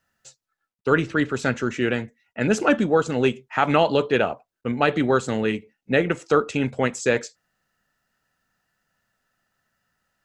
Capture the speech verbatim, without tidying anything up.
thirty-three percent true shooting. And this might be worse in the league. Have not looked it up, but it might be worse in the league. Negative thirteen point six.